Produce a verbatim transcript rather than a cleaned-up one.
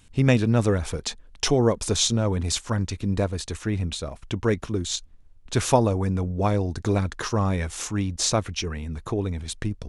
He made another effort, tore up the snow in his frantic endeavors to free himself, to break loose, to follow in the wild, glad cry of freed savagery in the calling of his people.